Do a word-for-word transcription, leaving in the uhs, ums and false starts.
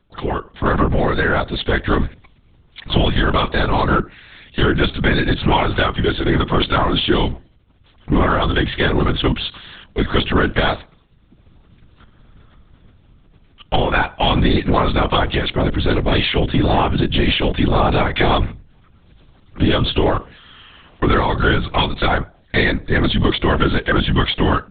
court forevermore there at the Spectrum. So we'll hear about that honor here in just a minute. It's Ron now. If you're listening to the first hour of the show, we run around the Big Scan Women's Hoops with Krista Redpath. All of that on the Nuanez Now podcast, probably presented by Schulte Law. Visit j schulte law dot com. The M Store, where there are all grids all the time. And the M S U Bookstore, visit M S U Bookstore